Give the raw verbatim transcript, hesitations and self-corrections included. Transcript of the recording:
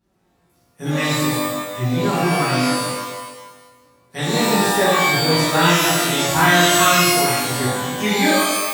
And the man said, "Do you know who I am?" And then he said in verse nine, the entire conflict here, "Do you